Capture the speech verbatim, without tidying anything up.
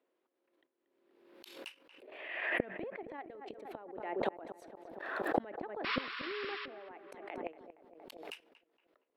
Rebecca ta ɗauki tufa guda takwas, kuma takwas ɗin sun yi mata yawa ita kaɗai.